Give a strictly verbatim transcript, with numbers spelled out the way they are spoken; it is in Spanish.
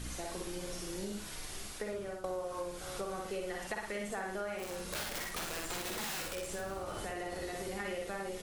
se ha cumplido sin mí, pero como que no estás pensando en eso, o sea, las relaciones abiertas